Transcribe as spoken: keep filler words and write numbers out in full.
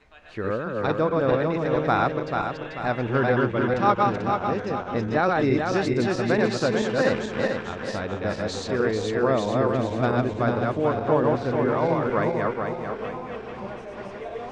Sure. I don't know anything about it. Haven't heard everybody talking about it, and doubt the existence of any such thing outside of that mysterious realm founded by the four corners of your own right.